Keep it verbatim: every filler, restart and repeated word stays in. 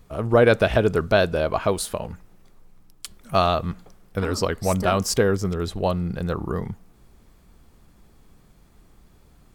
uh, right at the head of their bed, they have a house phone. Um, and there's like one Still. downstairs and there's one in their room.